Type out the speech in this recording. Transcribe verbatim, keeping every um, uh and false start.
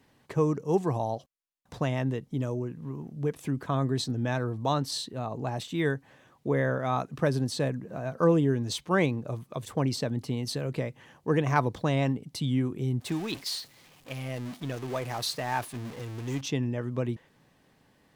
code overhaul plan that, you know, whipped through Congress in the matter of months uh, last year, where uh, the president said uh, earlier in the spring of, of twenty seventeen, said, okay, we're going to have a plan to you in two weeks. And, you know, the White House staff and, and Mnuchin and everybody